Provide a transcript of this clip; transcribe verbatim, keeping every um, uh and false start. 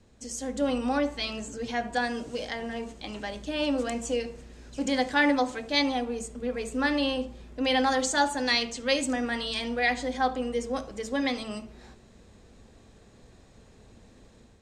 To start doing more things, we have done, we, I don't know if anybody came, we went to, we did a carnival for Kenya, we, we raised money, we made another salsa night to raise more money, and we're actually helping these, these women in